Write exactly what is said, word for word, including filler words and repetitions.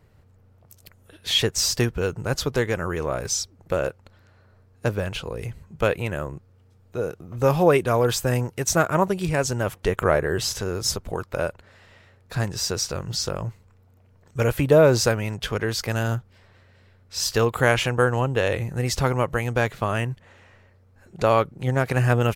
shit's stupid. That's what they're going to realize, but eventually. But, you know, the the whole eight dollars thing, it's not, I don't think he has enough dick riders to support that kind of system, so. But if he does, I mean, Twitter's going to still crash and burn one day. And then he's talking about bringing back Vine. Dog, you're not going to have enough